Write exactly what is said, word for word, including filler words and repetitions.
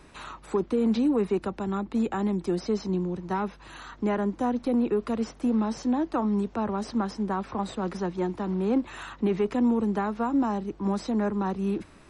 Voatendry ho evekam-panampy any amin'ny dioseziny Morondava. Niara-ny tarika ny Eucharistie Masina tao amin'ny paroasy Masindahy François Xavier Antanimena, ny evekan'ny Morondava Monseigneur Marie